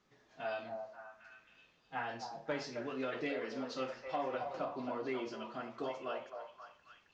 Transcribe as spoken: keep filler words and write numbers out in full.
Um, and basically what the idea is, once I've piled up a couple more of these and I've kind of got like